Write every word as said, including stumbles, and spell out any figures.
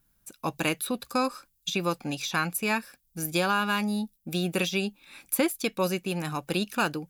o predsudkoch, životných šanciach, vzdelávaní, výdrži, ceste pozitívneho príkladu